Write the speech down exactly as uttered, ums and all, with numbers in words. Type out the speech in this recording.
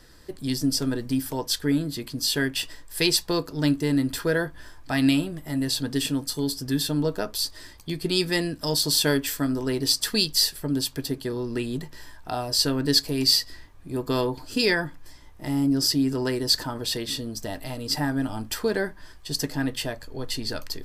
Using some of the default screens, you can search Facebook, LinkedIn, and Twitter by name, and there's some additional tools to do some lookups. You can even also search from the latest tweets from this particular lead. Uh, so in this case, you'll go here and you'll see the latest conversations that Annie's having on Twitter, just to kind of check what she's up to.